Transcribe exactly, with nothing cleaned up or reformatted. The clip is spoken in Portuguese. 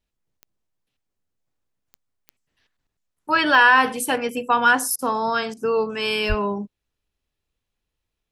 Fui lá, disse as minhas informações do meu